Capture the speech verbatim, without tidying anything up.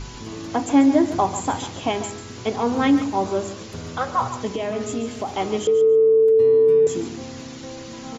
Attendance of such camps and online courses are not a guarantee for admission.